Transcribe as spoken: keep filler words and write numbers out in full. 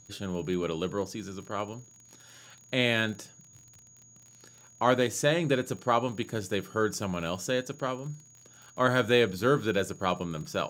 will be what a liberal sees as a problem. And are they saying that it's a problem because they've heard someone else say it's a problem? Or have they observed it as a problem themselves?